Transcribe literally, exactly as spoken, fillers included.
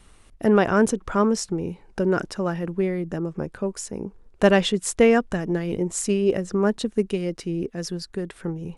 And my aunts had promised me, though not till I had wearied them of my coaxing, that I should stay up that night and see as much of the gaiety as was good for me.